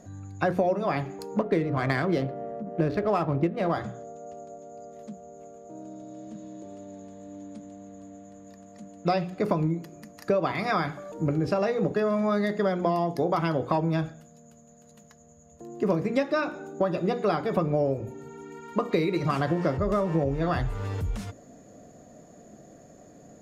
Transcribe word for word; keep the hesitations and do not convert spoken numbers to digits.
iPhone các bạn, bất kỳ điện thoại nào cũng vậy đều sẽ có ba phần chính nha các bạn. Đây cái phần cơ bản các bạn, mình sẽ lấy một cái cái main board của ba hai một không nha. Cái phần thứ nhất á, quan trọng nhất là cái phần nguồn. Bất kỳ điện thoại này cũng cần có, có nguồn nha các bạn.